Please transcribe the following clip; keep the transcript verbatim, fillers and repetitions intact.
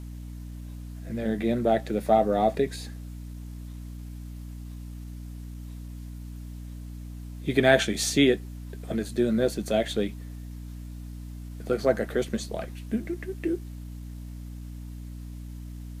And there again, back to the fiber optics. You can actually see it when it's doing this. It's actually, it looks like a Christmas light. Doo, doo, doo, doo.